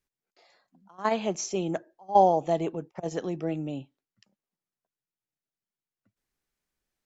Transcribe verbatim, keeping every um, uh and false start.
I had seen all that it would presently bring me.